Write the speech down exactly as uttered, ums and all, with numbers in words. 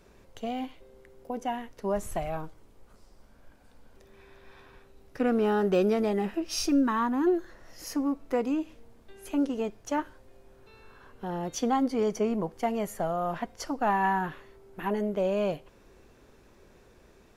이렇게 꽂아 두었어요. 그러면 내년에는 훨씬 많은 수국들이 생기겠죠? 어, 지난주에 저희 목장에서 하초가 많은데